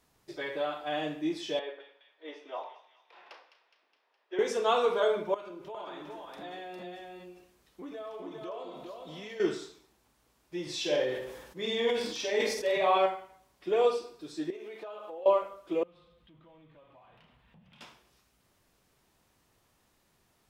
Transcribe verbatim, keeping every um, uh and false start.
is better and this shape is not. There is another very important point, and we know we don't use this shape. We use shapes that are close to cylindrical or close to conical pipe.